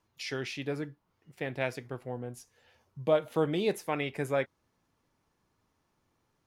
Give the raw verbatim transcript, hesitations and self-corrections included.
sure, she does a fantastic performance. But for me, it's funny because like